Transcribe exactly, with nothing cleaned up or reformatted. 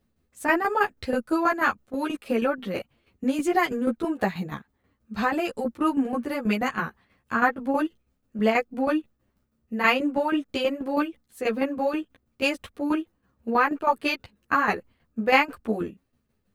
ᱥᱟᱱᱟᱢᱟᱜ ᱴᱷᱟᱹᱣᱠᱟᱹᱣᱟᱱᱟᱜ ᱯᱩᱞ ᱠᱷᱮᱞᱚᱸᱰ ᱨᱮ ᱱᱤᱡᱮᱨᱟᱜ ᱧᱩᱛᱩᱢ ᱛᱟᱦᱮᱱᱟ, ᱵᱷᱟᱞᱮ ᱩᱯᱨᱩᱢ ᱢᱩᱫᱽᱨᱮ ᱢᱮᱱᱟᱜᱼᱟ ᱟᱴ ᱵᱳᱞ, ᱵᱞᱮᱠ ᱵᱳᱞ, ᱱᱟᱭᱤᱱ ᱵᱳᱞ, ᱴᱮᱱ ᱵᱳᱞ, ᱥᱮᱵᱷᱮᱱ ᱵᱳᱞ, ᱴᱮᱥᱴ ᱯᱩᱞ, ᱳᱣᱟᱱ ᱯᱚᱠᱮᱴ ᱟᱨ ᱵᱮᱝᱠ ᱯᱩᱞ ᱾